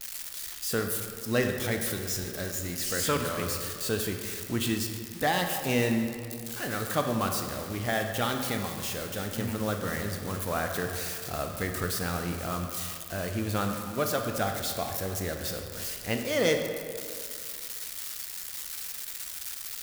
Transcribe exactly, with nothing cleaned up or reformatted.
sort of lay the pipe for this, as, as the expression so goes, so to speak, which is back in, I don't know, a couple months ago, we had John Kim on the show. John Kim from The Librarians, wonderful actor, uh, great personality. Um, uh, he was on What's Up with Doctor Spock. That was the episode. And in it,